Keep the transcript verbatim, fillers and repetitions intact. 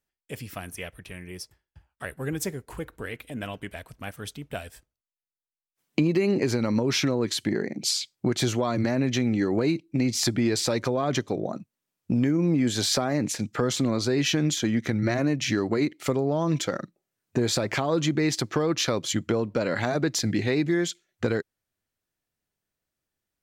if he finds the opportunities. All right, we're going to take a quick break, and then I'll be back with my first deep dive. Eating is an emotional experience, which is why managing your weight needs to be a psychological one. Noom uses science and personalization so you can manage your weight for the long term. Their psychology-based approach helps you build better habits and behaviors that are